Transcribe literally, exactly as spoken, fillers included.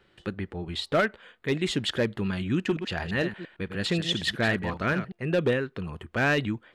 But before we start, kindly subscribe to my YouTube channel by pressing the subscribe button and the bell to notify you